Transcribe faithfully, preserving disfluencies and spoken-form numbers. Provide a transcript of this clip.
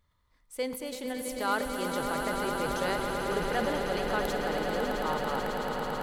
Sensational star என்ற பட்டத்தை பெற்ற ஒரு பிரபல தொலைக்காட்சி கலைஞரும் ஆவார்.